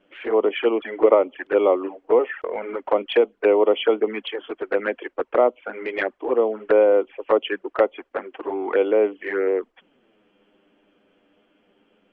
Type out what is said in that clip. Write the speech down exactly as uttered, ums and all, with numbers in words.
fie orășelul Singuranții de la Lugoj, un concept de orășel de o mie cinci sute de metri pătrați în miniatură, unde se face educație pentru elevi